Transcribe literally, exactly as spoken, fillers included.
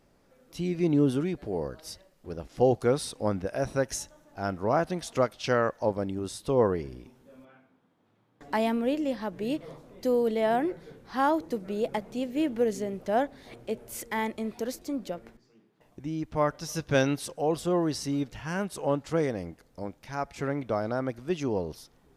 T V news reports with a focus on the ethics and writing structure of a news story. I am really happy to learn how to be a T V presenter. It's an interesting job. The participants also received hands-on training on capturing dynamic visuals